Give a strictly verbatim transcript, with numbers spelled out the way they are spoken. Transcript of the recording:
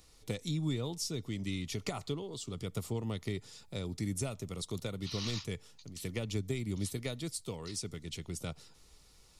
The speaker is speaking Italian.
eWills, quindi cercatelo sulla piattaforma che eh, utilizzate per ascoltare abitualmente mister Gadget Daily o mister Gadget Stories, perché c'è questa